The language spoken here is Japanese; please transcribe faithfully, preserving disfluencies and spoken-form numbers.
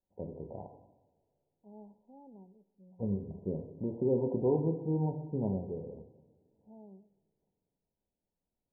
たりとか。ああ、そうなんですね。そうなんですよ。で、すごい僕動物も好きなので、はい、